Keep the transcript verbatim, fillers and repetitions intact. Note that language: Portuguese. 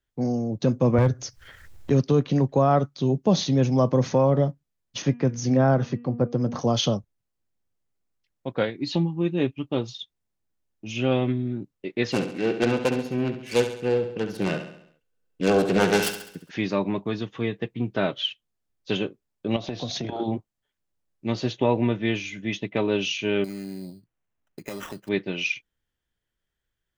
com o tempo aberto. Eu estou aqui no quarto, posso ir mesmo lá para fora, fico a desenhar, fico completamente relaxado. Ok, isso é uma boa ideia, por acaso. Já. hum, É assim, eu, eu não tenho assim muito jeito para, para desenhar. E a última vez que fiz alguma coisa foi até pintar. Ou seja, eu não sei se Consigo. tu, não sei se tu alguma vez viste aquelas, hum, aquelas estatuetas